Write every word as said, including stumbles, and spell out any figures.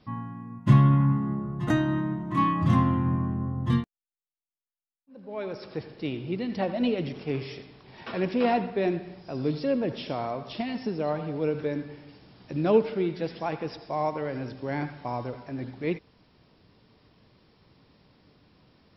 The boy was fifteen. He didn't have any education. And if he had been a legitimate child, chances are he would have been a notary just like his father and his grandfather and the great